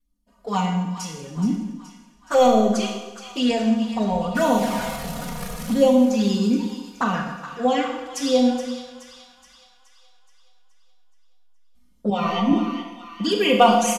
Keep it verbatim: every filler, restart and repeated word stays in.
关情何止冰河路，良人把弯睛。One Librivox